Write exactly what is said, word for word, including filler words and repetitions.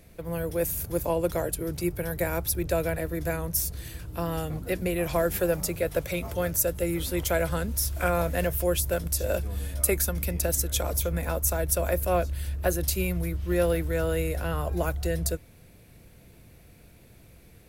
Similar with, with all the guards, we were deep in our gaps. We dug on every bounce. Um, it made it hard for them to get the paint points that they usually try to hunt, um, and it forced them to take some contested shots from the outside. So I thought as a team we really, really uh, locked into